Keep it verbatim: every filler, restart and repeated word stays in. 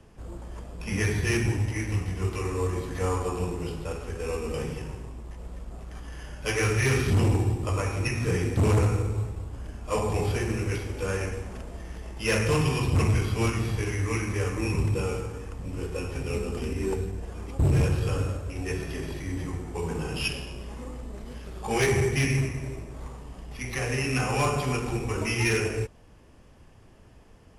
que ese puntito de dolor e ficava dando Universidade Federal da Bahia. Agradeço à magnífica reitora, ao Conselho Universitário e a todos os professores, servidores e alunos da Universidade Federal da Bahia por essa inesquecível homenagem. Com esse título, ficarei na ótima companhia